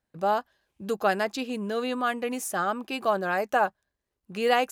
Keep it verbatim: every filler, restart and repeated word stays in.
व्वा, दुकानाची ही नवी मांडणी सामकी गोंदळायता. गिरायक